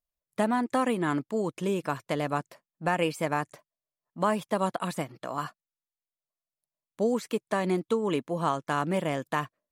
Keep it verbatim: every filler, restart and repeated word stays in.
Tämän tarinan puut liikahtelevat, värisevät, vaihtavat asentoa. Puuskittainen tuuli puhaltaa mereltä